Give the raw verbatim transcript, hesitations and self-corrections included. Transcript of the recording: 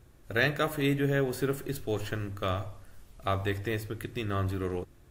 rank of ए जो है वो सिर्फ इस पोर्शन का आप देखते हैं इसमें कितनी नॉन जीरो रो